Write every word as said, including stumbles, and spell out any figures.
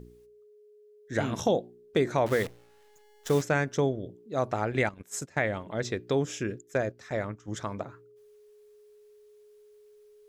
然后背靠背周三周五要打两次太阳，而且都是在太阳主场打。